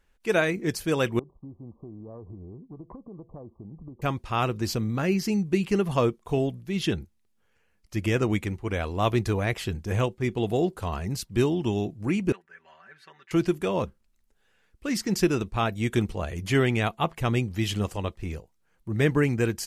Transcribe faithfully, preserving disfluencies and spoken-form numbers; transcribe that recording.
G'day, it's Phil Edwards, Vision C E O here, with a quick invitation to become part of this amazing beacon of hope called Vision. Together we can put our love into action to help people of all kinds build or rebuild their lives on the truth of God. Please consider the part you can play during our upcoming Vision-a-thon appeal, remembering that it's